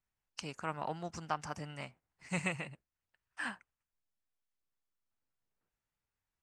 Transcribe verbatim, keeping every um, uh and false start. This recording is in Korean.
오케이. 그러면 업무 분담 다 됐네.